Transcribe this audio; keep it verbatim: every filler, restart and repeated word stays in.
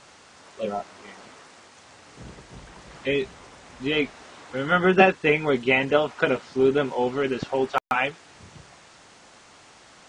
Like, uh, yeah. Hey, Jake, remember that thing where Gandalf could have flew them over this whole time?